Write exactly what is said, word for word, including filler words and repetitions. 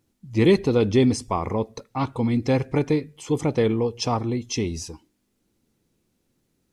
Diretta da James Parrott, ha come interprete suo fratello Charley Chase.